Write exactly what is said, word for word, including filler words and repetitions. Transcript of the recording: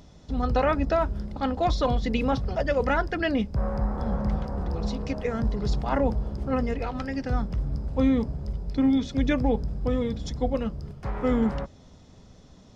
Sementara kita akan kosong. Si Dimas tuh nggak jago berantem deh nih. Hmm, tinggal sedikit ya, tinggal separuh. Malah nyari amannya kita kan. Ayo, terus ngejar bro. Ayo, itu si kapan ya. Ayo.